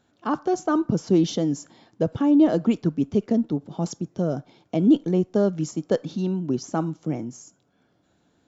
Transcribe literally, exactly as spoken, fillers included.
After some persuasions, the pioneer agreed to be taken to hospital and Nick later visited him with some friends